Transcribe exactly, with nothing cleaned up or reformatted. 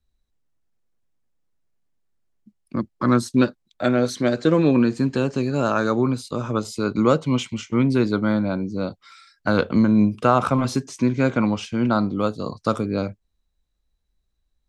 انا سمعت انا سمعت لهم اغنيتين تلاتة كده عجبوني الصراحة، بس دلوقتي مش مشهورين زي زمان يعني. زي من بتاع خمس ست سنين كده كانوا مشهورين عن دلوقتي اعتقد يعني.